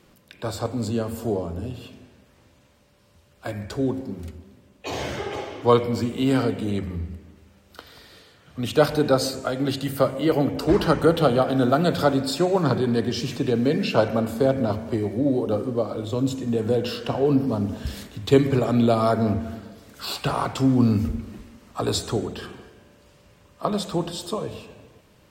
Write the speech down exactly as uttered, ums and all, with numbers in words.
Das hatten sie ja vor, nicht? Einen Toten wollten sie Ehre geben. Und ich dachte, dass eigentlich die Verehrung toter Götter ja eine lange Tradition hat in der Geschichte der Menschheit. Man fährt nach Peru oder überall sonst in der Welt, staunt man die Tempelanlagen, Statuen, alles tot. Alles totes Zeug.